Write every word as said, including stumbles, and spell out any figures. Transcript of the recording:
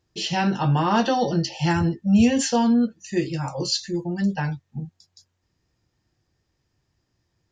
Herrn Amado und Herrn Nielson für ihre Ausführungen danken.